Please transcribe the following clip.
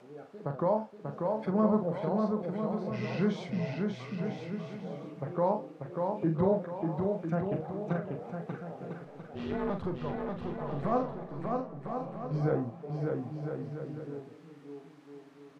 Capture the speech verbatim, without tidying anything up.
D'accord, d'accord. Fais-moi un peu confiance, un peu confiance. Je suis, je suis, je suis. D'accord, d'accord. Et donc, et donc, t'inquiète, t'inquiète, t'inquiète. Entre plan, entre plan. vingt, vingt, vingt, Isaïe, Isaïe, Isaïe, Isaïe.